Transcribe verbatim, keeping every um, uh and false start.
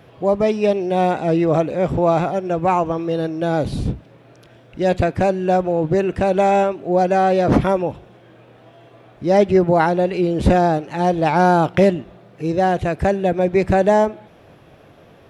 وبينا أيها الإخوة أن بعضا من الناس يتكلم بالكلام ولا يفهمه. يجب على الإنسان العاقل إذا تكلم بكلام